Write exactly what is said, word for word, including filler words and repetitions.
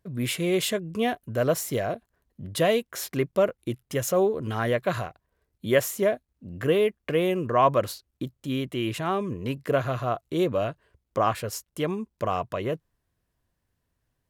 विशेषज्ञदलस्य Jack Slipper इत्यसौ नायकः, यस्य ग्रेट् ट्रेन् राबर्स् इत्येतेषां निग्रहः एव प्राशस्त्यं प्रापयत्।